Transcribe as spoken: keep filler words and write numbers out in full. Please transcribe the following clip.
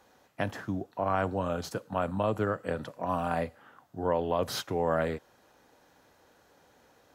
and who I was, that my mother and I were a love story.